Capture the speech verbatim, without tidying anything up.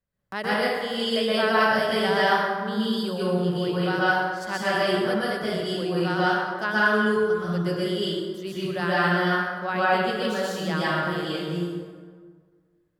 ꯚꯥꯔꯠꯀꯤ ꯂꯩꯕꯥꯛ ꯑꯇꯩꯗ ꯃꯤ ꯌꯣꯡꯒꯤ ꯑꯣꯏꯕ ꯁꯥꯒꯩ ꯑꯃꯠꯇꯒꯤ ꯑꯣꯏꯕ ꯀꯥꯡꯂꯨꯞ ꯐꯪꯕꯗꯒꯤ ꯇ꯭ꯔꯤꯄꯨꯔꯥꯅ ꯈ꯭ꯋꯥꯏꯗꯒꯤ ꯃꯁꯤꯡ ꯌꯥꯝꯅ ꯍꯦꯜꯂꯤ꯫